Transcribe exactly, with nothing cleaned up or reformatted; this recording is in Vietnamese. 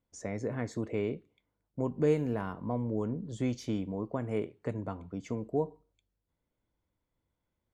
xé giữa hai xu thế. Một bên là mong muốn duy trì mối quan hệ cân bằng với Trung Quốc.